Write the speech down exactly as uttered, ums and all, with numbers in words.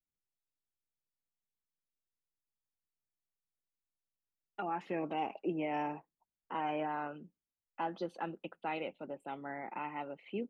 Oh, I feel that. Yeah. I um I'm just I'm excited for the summer. I have a few